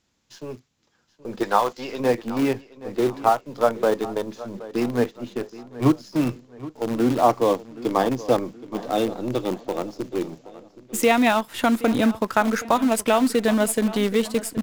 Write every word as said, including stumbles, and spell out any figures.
Und genau die Energie und den Tatendrang bei den Menschen, den möchte ich jetzt nutzen, um Mühlacker gemeinsam mit allen anderen voranzubringen. Sie haben ja auch schon von Ihrem Programm gesprochen. Was glauben Sie denn, was sind die wichtigsten